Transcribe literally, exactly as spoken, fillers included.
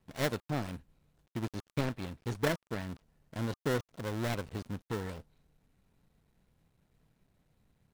All the time, she was his champion, his best friend, and the source of a lot of his material.